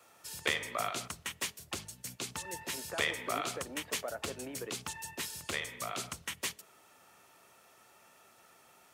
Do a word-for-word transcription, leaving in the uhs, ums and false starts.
Pemba. No necesitamos pedir permiso para ser libres. Pemba.